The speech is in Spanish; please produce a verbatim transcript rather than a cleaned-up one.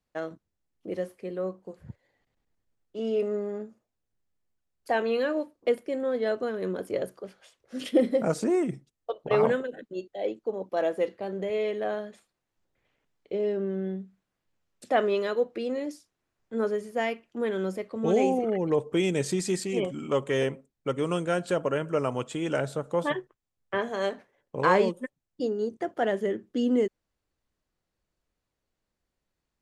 Miras qué loco. Y mm, también hago, es que no, yo hago demasiadas cosas. Ah, sí. Compré una Wow. maquinita ahí como para hacer candelas. em, También hago pines. No sé si sabe, bueno, no sé cómo le dicen. Uh, los pines, sí, sí, sí. Eh, Lo que, lo que uno engancha, por ejemplo, en la mochila, esas cosas. Ajá. Ajá. Hay Oh, una maquinita para hacer pines.